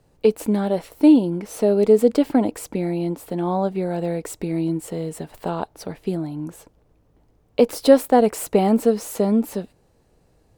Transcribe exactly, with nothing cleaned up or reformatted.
It's not a thing, so it is a different experience than all of your other experiences of thoughts or feelings. It's just that expansive sense of